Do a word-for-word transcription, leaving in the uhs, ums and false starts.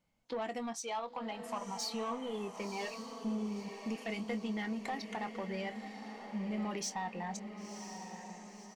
actuar demasiado con la información y tener mm, diferentes dinámicas para poder memorizarlas.